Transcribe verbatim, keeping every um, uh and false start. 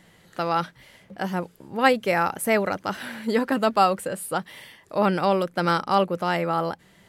vaikea seurata joka tapauksessa on ollut tämä Alkutaival.